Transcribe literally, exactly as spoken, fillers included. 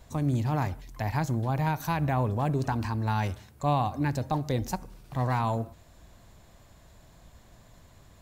ค่อยมีเท่าไหร่แต่ถ้าสมมติว่าถ้าคาดเดาหรือว่าดูตามไทม์ไลน์ก็น่าจะต้องเป็นสักราว